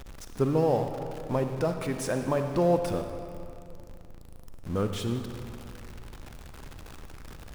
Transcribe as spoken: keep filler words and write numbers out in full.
The law, my ducats and my daughter. Merchant.